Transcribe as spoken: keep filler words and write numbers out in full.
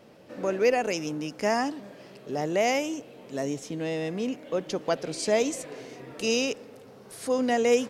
Volver a reivindicar la ley, la diecinueve mil ochocientos cuarenta y seis, que fue una ley